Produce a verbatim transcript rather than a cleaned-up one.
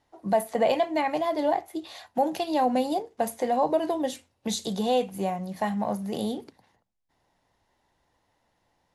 بس بقينا بنعملها دلوقتي ممكن يوميا، بس اللي هو برضو مش مش اجهاد يعني، فاهمة قصدي ايه؟